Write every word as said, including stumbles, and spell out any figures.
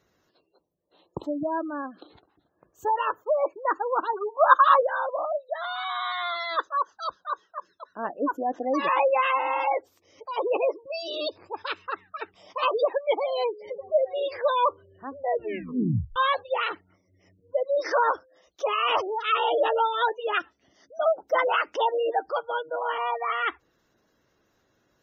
Se llama Serafina Guaguaya. Ah, es la traída. ¡Ella es! ¡Ella es mi hija! ¡Ella me, me dijo! Me dijo, odia. Me dijo que a ella lo odia. Nunca le ha querido como no era.